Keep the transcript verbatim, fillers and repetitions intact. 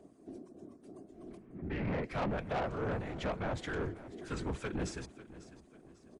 Being a combat diver and a jump master, physical fitness is